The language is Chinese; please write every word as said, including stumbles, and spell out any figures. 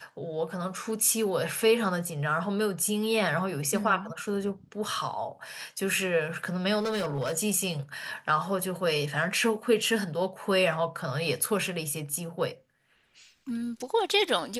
我可能初期我非常的紧张，然后没有经验，然后有一些话可嗯能说的就不好，就是可能没有那么有逻辑性，然后就会反正吃会吃很多亏，然后可能也错失了一些机会。嗯，不过这种就